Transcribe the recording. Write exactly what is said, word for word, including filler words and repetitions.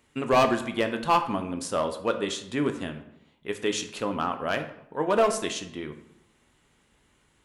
And the robbers began to talk among themselves what they should do with him, if they should kill him outright, or what else they should do.